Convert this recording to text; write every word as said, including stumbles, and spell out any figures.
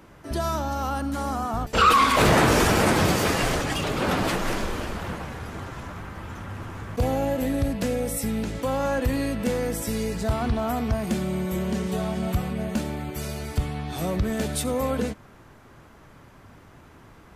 परदेसी परदेसी जाना नहीं, हमें छोड़